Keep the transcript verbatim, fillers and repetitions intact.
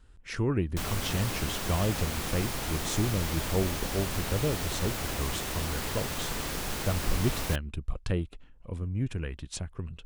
Surely the conscientious guides of the faith would sooner withhold altogether the sacred host from their flocks than permit them to partake of a mutilated sacrament.